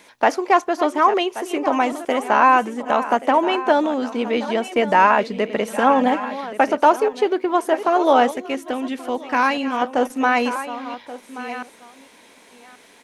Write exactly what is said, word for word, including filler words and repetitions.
faz com que as pessoas realmente se sintam mais estressadas e tal. Está até aumentando os níveis de ansiedade, depressão, né? Faz total sentido o que você falou, essa questão de focar em notas mais...